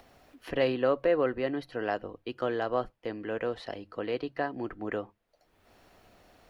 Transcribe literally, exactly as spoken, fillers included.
fray Lope volvió a nuestro lado, y con la voz temblorosa y colérica murmuró: